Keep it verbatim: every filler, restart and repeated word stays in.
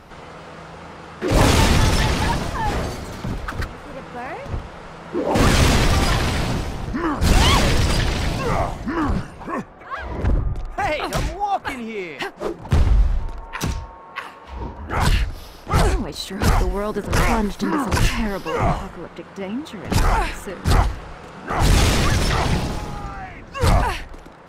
Hey, I'm walking here! Oh, I sure hope the world isn't plunged into some terrible apocalyptic danger anytime soon.